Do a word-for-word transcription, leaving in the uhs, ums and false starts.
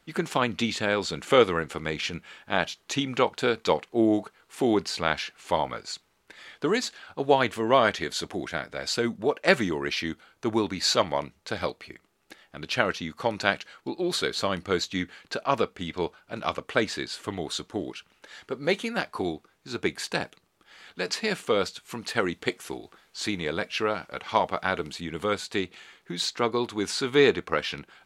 You can find details and further information at teamdoctor.org forward slash farmers. There is a wide variety of support out there, so whatever your issue, there will be someone to help you. And the charity you contact will also signpost you to other people and other places for more support. But making that call is a big step. Let's hear first from Terry Pickthall, Senior Lecturer at Harper Adams University, who's struggled with severe depression